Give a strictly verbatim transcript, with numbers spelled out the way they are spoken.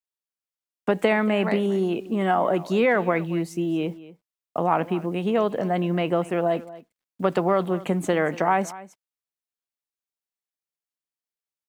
But there may be, you know, a year where you see a lot of people get healed, and then you may go through like what the world would consider a dry spell.